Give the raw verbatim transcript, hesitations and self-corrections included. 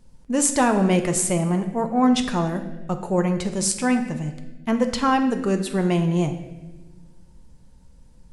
This dye will make a salmon or orange color according to the strength of it and the time the goods remain in.